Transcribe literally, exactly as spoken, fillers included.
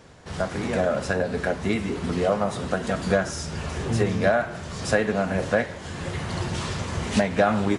Tapi ya saya dekati, beliau langsung tancap gas, sehingga saya dengan refleks megang whip